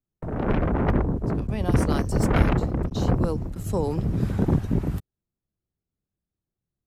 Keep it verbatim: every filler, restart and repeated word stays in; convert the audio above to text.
It's got very nice lines, this note, which she will perform.